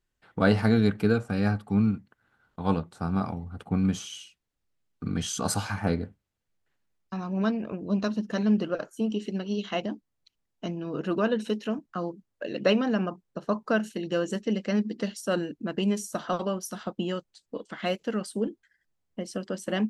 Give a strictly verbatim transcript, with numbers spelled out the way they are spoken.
واي حاجة غير كده فهي هتكون غلط، فاهمة؟ او هتكون مش مش اصح حاجة. انا عموما وانت بتتكلم دلوقتي جه في دماغي حاجه، انه الرجوع للفطره، او دايما لما بفكر في الجوازات اللي كانت بتحصل ما بين الصحابه والصحابيات في حياه الرسول عليه الصلاه والسلام،